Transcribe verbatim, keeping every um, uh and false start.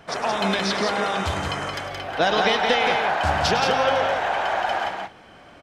On this ground, that'll get there. Joe